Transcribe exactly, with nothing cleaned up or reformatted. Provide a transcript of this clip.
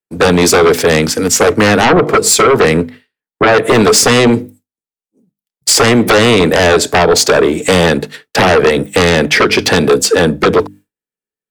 than these other things. And it's like, man, I would put serving right in the same same vein as Bible study and tithing and church attendance and biblical.